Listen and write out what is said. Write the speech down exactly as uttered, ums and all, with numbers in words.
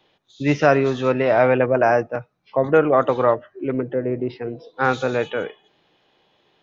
These are usually available as the Commodore Autograph Limited Editions and the later.